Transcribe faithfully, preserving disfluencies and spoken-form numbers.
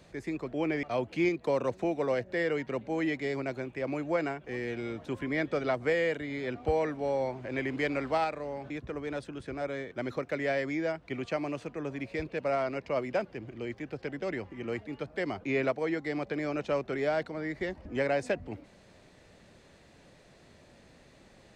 De cinco comunes, Auquín, Corrofú, Los Esteros y Tropulle, que es una cantidad muy buena. El sufrimiento de las berries, el polvo, en el invierno el barro. Y esto lo viene a solucionar eh, la mejor calidad de vida que luchamos nosotros los dirigentes para nuestros habitantes en los distintos territorios y en los distintos temas. Y el apoyo que hemos tenido de nuestras autoridades, como te dije, y agradecer, pues.